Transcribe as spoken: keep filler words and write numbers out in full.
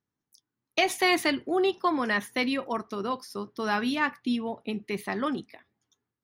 Este es el único monasterio ortodoxo todavía activo en Tesalónica.